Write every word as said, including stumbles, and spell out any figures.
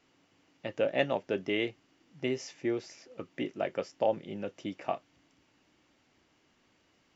at the end of the day this feels A bit like A storm in A teacup